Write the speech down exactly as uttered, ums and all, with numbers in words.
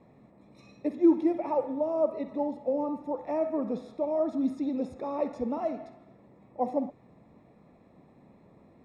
If you give out love, it goes on forever. The stars we see in the sky tonight are from